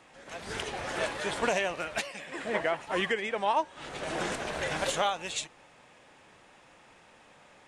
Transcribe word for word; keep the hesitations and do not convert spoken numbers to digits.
Just for the hell of it. There you go. Are you going to eat them all? I try this shit.